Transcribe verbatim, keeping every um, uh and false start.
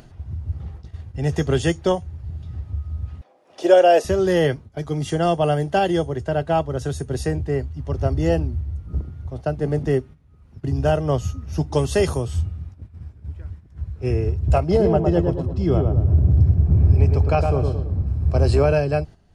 en este proyecto. Quiero agradecerle al comisionado parlamentario por estar acá, por hacerse presente y por también constantemente brindarnos sus consejos, eh, también en materia constructiva, en estos casos, para llevar adelante